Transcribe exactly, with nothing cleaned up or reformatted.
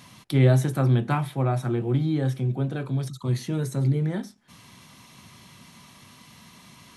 que hace estas metáforas, alegorías, que encuentra como estas conexiones, estas líneas.